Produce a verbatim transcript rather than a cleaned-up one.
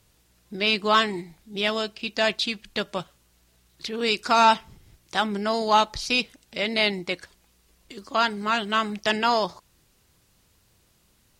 Meguan, miawa kita chip topa. Tui ka tam no wapsi enendik. Iguan mal nam tano.